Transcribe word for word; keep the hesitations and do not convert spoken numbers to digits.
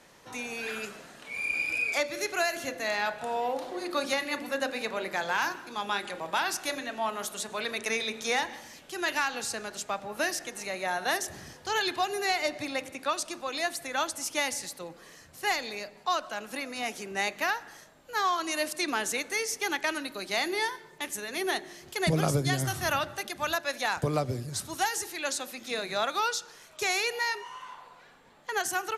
Επειδή προέρχεται από οικογένεια που δεν τα πήγε πολύ καλά, η μαμά και ο μπαμπάς, και έμεινε μόνος του σε πολύ μικρή ηλικία και μεγάλωσε με τους παππούδες και τις γιαγιάδες, τώρα λοιπόν είναι επιλεκτικός και πολύ αυστηρός στις σχέσεις του. Θέλει όταν βρει μια γυναίκα να ονειρευτεί μαζί της για να κάνουν οικογένεια, έτσι δεν είναι, και να υπάρχει μια σταθερότητα και πολλά παιδιά. πολλά παιδιά. Σπουδάζει φιλοσοφική ο Γιώργος και είναι ένας άνθρωπος